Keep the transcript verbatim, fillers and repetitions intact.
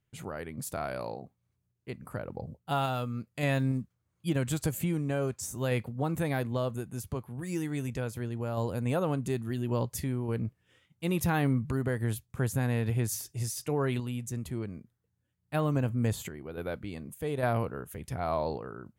writing style, incredible. Um, and, you know, just a few notes, like one thing I love that this book really, really does really well, and the other one did really well too. And anytime Brubaker's presented, his his story leads into an element of mystery, whether that be in Fade Out or Fatale or